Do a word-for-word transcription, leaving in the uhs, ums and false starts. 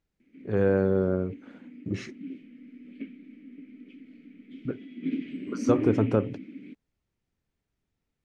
آه، مش ب- بالظبط. فانت